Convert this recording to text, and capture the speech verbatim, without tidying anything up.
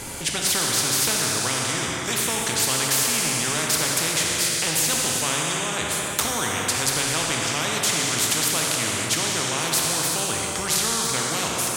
Management services centered around you. They focus on exceeding your expectations and simplifying your life. Corient has been helping high achievers just like you enjoy their lives more fully, preserve their wealth,